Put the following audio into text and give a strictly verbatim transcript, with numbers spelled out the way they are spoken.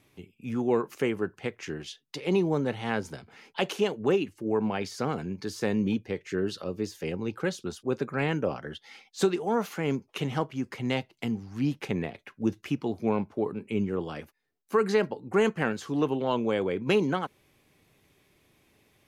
your favorite pictures to anyone that has them. I can't wait for my son to send me pictures of his family Christmas with the granddaughters. So the Aura Frame can help you connect and reconnect with people who are important in your life. For example, grandparents who live a long way away may not